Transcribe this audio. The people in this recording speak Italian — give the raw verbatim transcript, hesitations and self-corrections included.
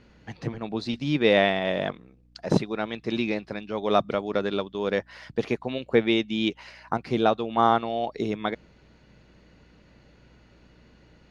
meno positive, è, è sicuramente lì che entra in gioco la bravura dell'autore, perché comunque vedi anche il lato umano e magari